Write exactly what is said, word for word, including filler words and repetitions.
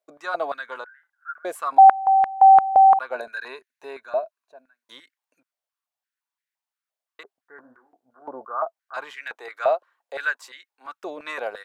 ಉದ್ಯಾನವನಗಳಲ್ಲಿ ಸರ್ವೇ ಸಾಮಾನ್ಯ ಮರಗಳೆಂದರೆ ತೇಗ, ಚನ್ನಂಗಿ, ಚೆಂಡು, ಬೂರುಗ, ಅರಿಶಿಣ ತೇಗ, ಎಲಚಿ ಮತ್ತು ನೇರಳೆ.